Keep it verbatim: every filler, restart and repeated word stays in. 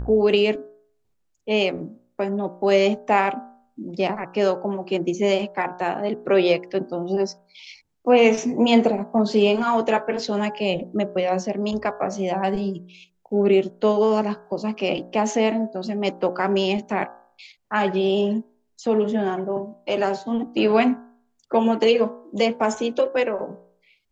cubrir, eh, pues no puede estar, ya quedó como quien dice descartada del proyecto. Entonces, pues mientras consiguen a otra persona que me pueda hacer mi incapacidad y cubrir todas las cosas que hay que hacer, entonces me toca a mí estar allí solucionando el asunto. Y bueno, como te digo, despacito, pero